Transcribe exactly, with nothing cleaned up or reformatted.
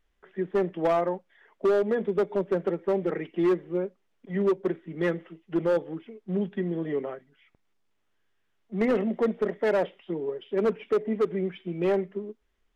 que se acentuaram com o aumento da concentração da riqueza e o aparecimento de novos multimilionários. Mesmo quando se refere às pessoas, é na perspectiva do investimento